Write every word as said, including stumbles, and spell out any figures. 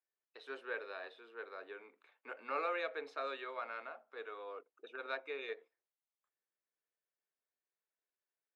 Eso es verdad, eso es verdad. Yo n no no lo habría pensado yo, banana, pero es verdad que